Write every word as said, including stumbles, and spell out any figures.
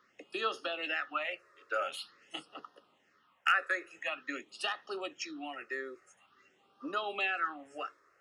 It feels better that way. It does. I think you got to do exactly what you want to do, no matter what.